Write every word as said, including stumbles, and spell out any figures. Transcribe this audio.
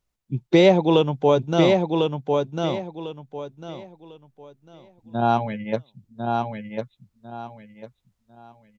Pérgola não pode, não. Pérgola não pode, não. Pérgola não pode, não. Pérgola não pode, não. Não é essa, não é essa, não é essa, não é essa.